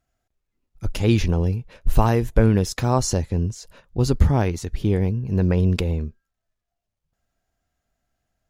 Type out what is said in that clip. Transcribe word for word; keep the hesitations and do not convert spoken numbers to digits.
Occasionally, five bonus car seconds was a prize appearing in the main game.